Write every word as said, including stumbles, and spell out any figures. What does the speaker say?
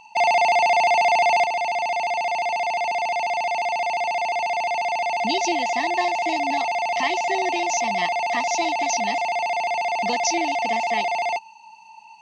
にじゅうさんばん線の回送電車が発車いたします。ご注意ください。